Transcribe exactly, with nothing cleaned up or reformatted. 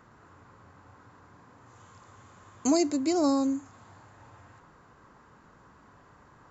мой babylon